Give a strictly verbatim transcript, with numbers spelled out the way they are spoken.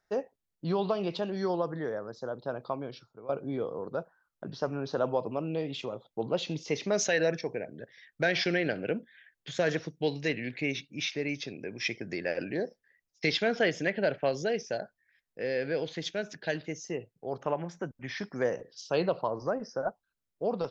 yoldan geçen üye olabiliyor ya. Mesela bir tane kamyon şoförü var, üye orada. Hani biz mesela bu adamların ne işi var futbolda? Şimdi seçmen sayıları çok önemli. Ben şuna inanırım. Bu sadece futbolda değil, ülke iş- işleri için de bu şekilde ilerliyor. Seçmen sayısı ne kadar fazlaysa e, ve o seçmen kalitesi ortalaması da düşük ve sayı da fazlaysa orada